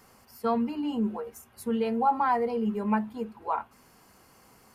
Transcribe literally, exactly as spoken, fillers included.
Son bilingües, su lengua madre el idioma kichwa.